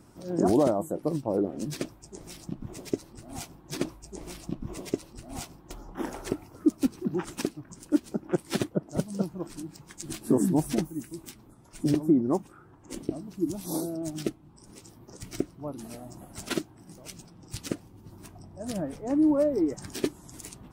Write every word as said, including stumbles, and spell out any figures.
好大啊，成日都排緊。Så smått. Vi timer opp. Ja, det timer. Varme. Anyway, anyway.